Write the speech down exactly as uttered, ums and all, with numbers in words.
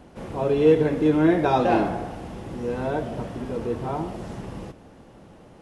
और ये घंटी उन्होंने डाल दी। यह ठप्पी का देखा